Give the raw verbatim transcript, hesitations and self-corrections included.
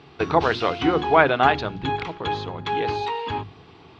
The copper sword. You acquired an item. The copper sword. Yes.